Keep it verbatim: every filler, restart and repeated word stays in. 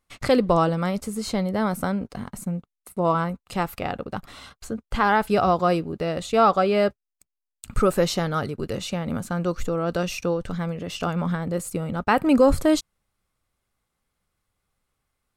خیلی باحاله. من یه چیزی شنیدم اصلا اصلا واقعا کف کرده بودم. مثلا طرف یه آقایی بودش، یه آقای پروفشنالی بودش، یعنی مثلا دکترا داشت و تو همین رشته‌های مهندسی و اینا. بعد میگفتش